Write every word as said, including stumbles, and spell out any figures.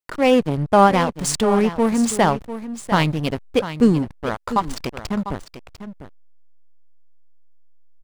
Craven thought out the story for himself, finding it a fit food for a caustic temper.